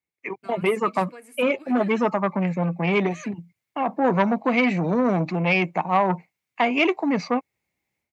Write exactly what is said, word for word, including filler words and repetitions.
Eu uma vez Nossa, eu que estava é, disposição. uma vez eu estava conversando com ele, assim: "Ah, pô, vamos correr junto, né, e tal". Aí ele começou